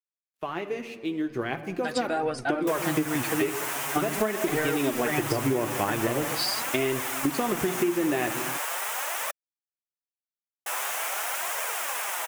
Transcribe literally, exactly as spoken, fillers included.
five-ish in your draft. He goes about W R fifty-three. That's right at the beginning of like the W R five levels. And we saw in the preseason that